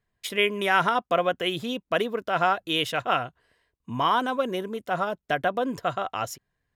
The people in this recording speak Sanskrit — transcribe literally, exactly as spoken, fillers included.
श्रेण्याः पर्वतैः परिवृतः एषः मानवनिर्मितः तटबन्धः आसीत्।